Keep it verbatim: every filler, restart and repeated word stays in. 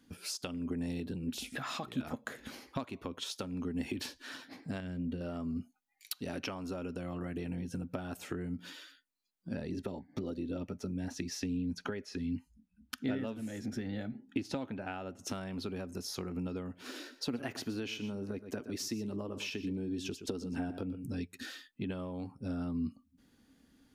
stun grenade and a hockey yeah, puck, hockey puck, stun grenade, and um, yeah, John's out of there already, and he's in a bathroom. Uh, he's all bloodied up. It's a messy scene. It's a great scene. Yeah, I love an amazing scene. Yeah, he's talking to Al at the time, so they have this sort of another sort of exposition of like that we see in a lot of shitty movies. Just doesn't happen. Like, you know. Um,